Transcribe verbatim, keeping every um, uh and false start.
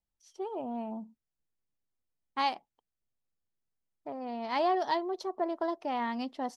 Sí. Hay, eh, hay, al- hay muchas películas que han hecho